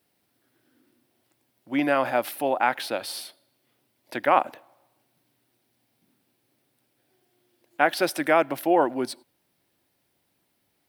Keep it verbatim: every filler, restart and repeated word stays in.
we now have full access to God. Access to God before was